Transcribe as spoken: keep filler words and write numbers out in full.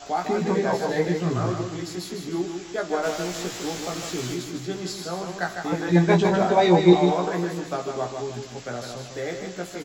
Quarta unidade regional de Polícia Civil, que agora tem um setor para o serviço de emissão de carteira de identidade. A obra é resultado do acordo de cooperação técnica